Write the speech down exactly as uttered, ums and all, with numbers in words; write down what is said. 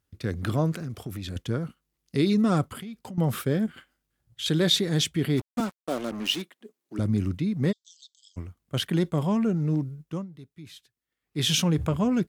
était un grand improvisateur. Et il m'a appris comment faire, se laisser inspirer pas par la musique ou la mélodie, mais parce que les paroles nous donnent des pistes. Et ce sont les paroles